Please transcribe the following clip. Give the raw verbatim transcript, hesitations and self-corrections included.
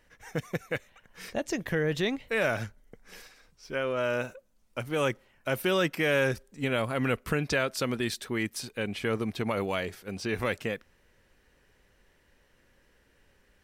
That's encouraging. Yeah. So uh, I feel like I feel like uh, you know I'm going to print out some of these tweets and show them to my wife and see if I can't